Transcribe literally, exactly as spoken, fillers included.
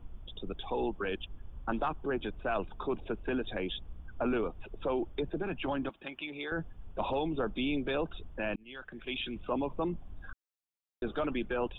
to the toll bridge, and that bridge itself could facilitate a Luas. So it's a bit of joined up thinking here. The homes are being built, uh, near completion, some of them. There's going to be built